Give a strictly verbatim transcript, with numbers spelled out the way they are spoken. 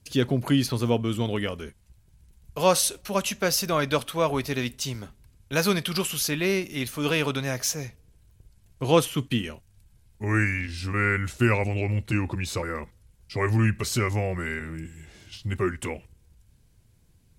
qui a compris sans avoir besoin de regarder. Ross, pourras-tu passer dans les dortoirs où était la victime? La zone est toujours sous scellé et il faudrait y redonner accès. Ross soupire. Oui, je vais le faire avant de remonter au commissariat. J'aurais voulu y passer avant, mais je n'ai pas eu le temps.